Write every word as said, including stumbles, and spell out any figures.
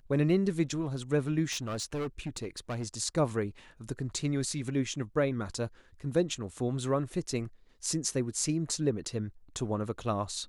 When an individual has revolutionized therapeutics by his discovery of the continuous evolution of brain matter, conventional forms are unfitting, since they would seem to limit him to one of a class.